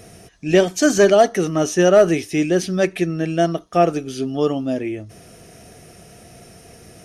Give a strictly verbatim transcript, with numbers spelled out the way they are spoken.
Lliɣ ttazzaleɣ akked Nasira deg tillas mi akken nella neqqar deg uzemmur umeryem.